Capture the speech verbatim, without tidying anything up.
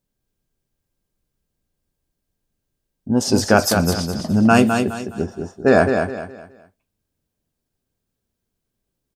And this has got some, this, the knife, yeah, yeah.